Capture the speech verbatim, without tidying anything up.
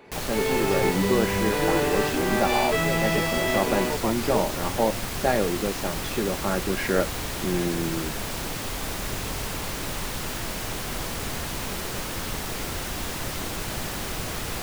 像这个一个是法国群岛，但是可能是要办签证，然后再有一个想去的话就是嗯